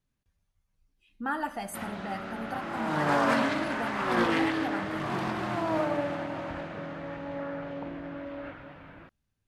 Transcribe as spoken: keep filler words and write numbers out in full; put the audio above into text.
Ma alla festa Roberta lo tratta male e lui venne colpito davanti a tutti.